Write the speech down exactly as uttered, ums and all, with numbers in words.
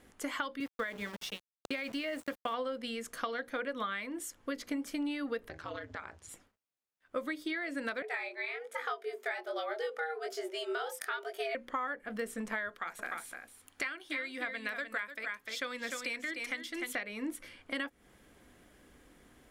to help you thread your machine. The idea is to follow these color-coded lines, which continue with the colored dots. Over here is another diagram to help you thread the lower looper, which is the most complicated part of this entire process. Down here you have another graphic showing the standard tension settings in a